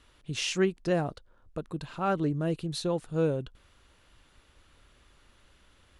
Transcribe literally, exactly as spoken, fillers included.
He shrieked out, but could hardly make himself heard.